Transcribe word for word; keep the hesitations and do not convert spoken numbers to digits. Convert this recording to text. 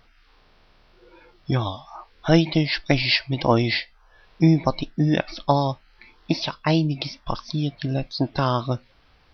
Ja, heute spreche ich mit euch über die U S A. Ist ja einiges passiert die letzten Tage.